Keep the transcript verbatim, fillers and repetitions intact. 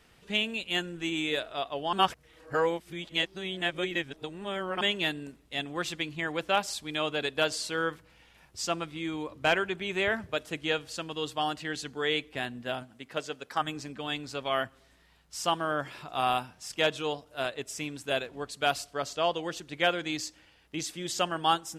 Ping in the Awanach, and and worshiping here with us. We know that it does serve some of you better to be there, but to give some of those volunteers a break, and uh, because of the comings and goings of our summer uh, schedule, uh, it seems that it works best for us to all to worship together these these few summer months.